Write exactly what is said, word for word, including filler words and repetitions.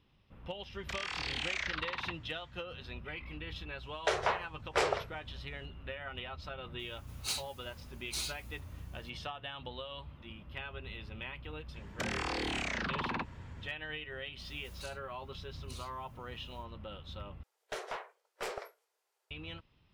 Upholstery, folks, is in great condition. Gel coat is in great condition as well. We might have a couple of scratches here and there on the outside of the uh, hull, but that's to be expected. As you saw down below, the cabin is immaculate. It's in very good condition. Generator, A C, et cetera. All the systems are operational on the boat. So, Damien.